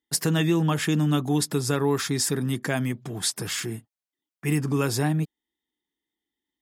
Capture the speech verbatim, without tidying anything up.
остановил машину на густо заросшей сорняками пустоши. Перед глазами